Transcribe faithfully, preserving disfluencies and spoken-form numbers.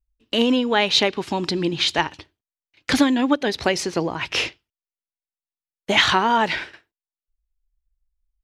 any way, shape or form diminish that, because I know what those places are like. They're hard.